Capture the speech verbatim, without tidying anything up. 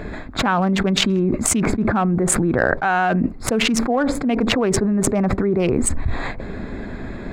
challenge when she seeks to become this leader. Um, so she's forced to make a choice within the span of three days.